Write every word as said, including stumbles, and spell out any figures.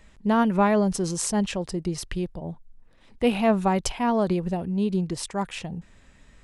Nonviolence is essential to these people. They have vitality without needing destruction.